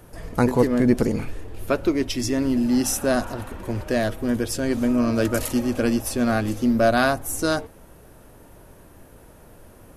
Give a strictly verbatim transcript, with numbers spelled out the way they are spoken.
ancora Senti, più di prima. Il fatto che ci siano in lista con te alcune persone che vengono dai partiti tradizionali ti imbarazza?